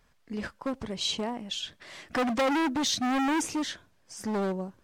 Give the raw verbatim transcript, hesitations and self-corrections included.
Легко прощаешь, когда любишь, не мыслишь слова.